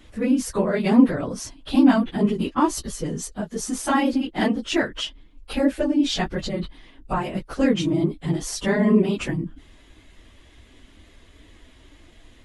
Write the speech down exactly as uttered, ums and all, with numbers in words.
Three score young girls came out under the auspices of the society and the church, carefully shepherded by a clergyman and a stern matron.